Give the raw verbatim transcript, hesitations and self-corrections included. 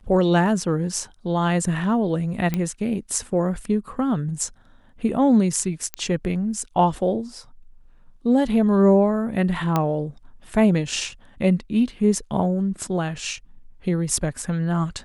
Poor Lazarus lies howling at his gates for a few crumbs. He only seeks chippings, offals. Let him roar and howl, famish, and eat his own flesh. He respects him not.